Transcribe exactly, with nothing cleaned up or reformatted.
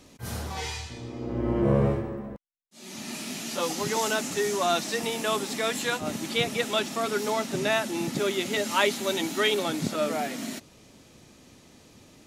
So we're going up to uh, Sydney, Nova Scotia. Uh, you can't get much further north than that until you hit Iceland and Greenland. So. Right.